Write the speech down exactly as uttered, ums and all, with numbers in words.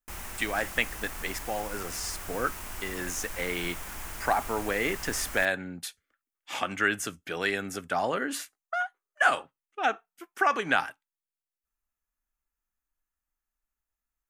Do I think that baseball as a sport is a proper way to spend hundreds of billions of dollars? No, uh, probably not.